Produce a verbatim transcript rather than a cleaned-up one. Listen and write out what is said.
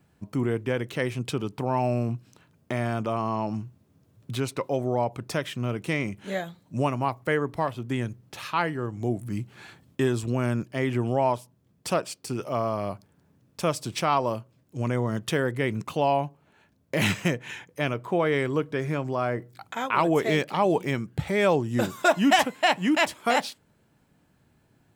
through their dedication to the throne and um, just the overall protection of the king. Yeah. One of my favorite parts of the entire movie is when Adrian Ross touched to uh, touched T'Challa when they were interrogating Claw, and, and Okoye looked at him like, "I, I will, I will impale you. you, t- you touched